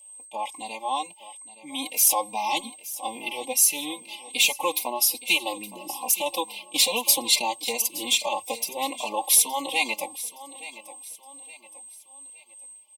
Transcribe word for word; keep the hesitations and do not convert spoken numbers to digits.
partnere van, mi szabvány, amiről beszélünk, és akkor ott van az, hogy tényleg minden használható, és a Loxone is látja ezt, ugyanis alapvetően a Loxone rengeteg